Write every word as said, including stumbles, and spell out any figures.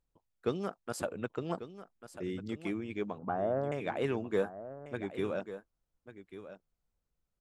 cứng á, nó sợ nó cứng lắm, thì như kiểu như kiểu bằng bé gãy luôn kìa, nó kiểu kiểu vậy, nó kiểu kiểu vậy.